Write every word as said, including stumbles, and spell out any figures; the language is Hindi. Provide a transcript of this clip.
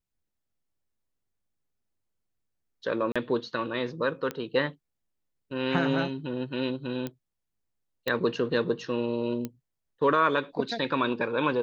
चलो मैं पूछता हूँ ना इस बार तो, ठीक है। हाँ हाँ। हम्म हम्म हम्म हम्म क्या पूछूं क्या पूछूं। थोड़ा अलग कुछ पूछने का मन कर रहा है मुझे